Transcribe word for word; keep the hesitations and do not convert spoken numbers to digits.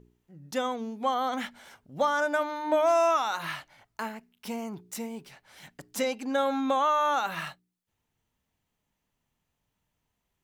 Don't want, wanna no more. I can't take, take no more.